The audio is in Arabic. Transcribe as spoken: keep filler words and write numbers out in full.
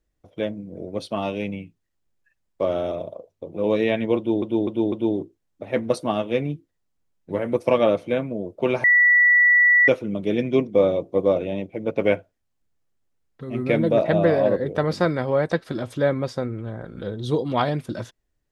افلام وبسمع اغاني. ف اللي هو ايه يعني، برضو دو دو دو بحب اسمع اغاني وبحب اتفرج على افلام، وكل حاجه في المجالين دول ب... ب... ب... يعني بحب اتابعها، طب ان بما كان انك بقى بتحب، عربي انت او اجنبي. مثلا هواياتك في الافلام مثلا ذوق معين في الافلام؟